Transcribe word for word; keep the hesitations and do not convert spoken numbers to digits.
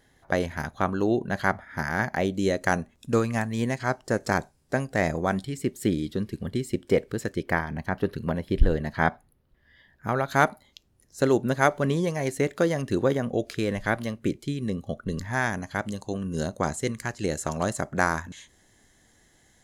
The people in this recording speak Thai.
ไปหาความรู้นะครับหาไอเดียกันโดยงานนี้นะครับจะจัดตั้งแต่วันที่สิบสี่จนถึงวันที่สิบเจ็ดพฤศจิกายนนะครับจนถึงวันอาทิตย์เลยนะครับเอาละครับสรุปนะครับวันนี้ยังไงเซตก็ยังถือว่ายังโอเคนะครับยังปิดที่หนึ่งพันหกร้อยสิบห้านะครับยังคงเหนือกว่าเส้นค่าเฉลี่ยสองร้อยสัปดาห์